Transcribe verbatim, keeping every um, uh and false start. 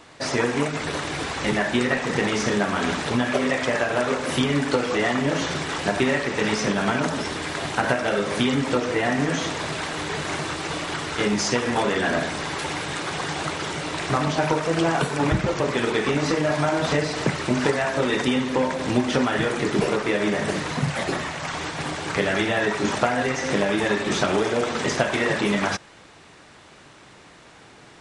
Se oye en la piedra que tenéis en la mano, una piedra que ha tardado cientos de años, la piedra que tenéis en la mano ha tardado cientos de años en ser modelada. Vamos a cogerla un momento porque lo que tienes en las manos es un pedazo de tiempo mucho mayor que tu propia vida, que la vida de tus padres, que la vida de tus abuelos. Esta piedra tiene más